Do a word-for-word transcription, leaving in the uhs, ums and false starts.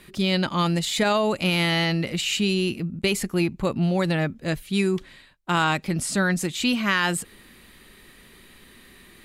in on the show, and she basically put more than a, a few uh, concerns that she has.